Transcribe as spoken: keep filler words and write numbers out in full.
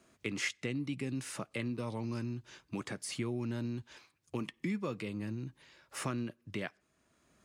in ständigen Veränderungen, Mutationen und Übergängen von der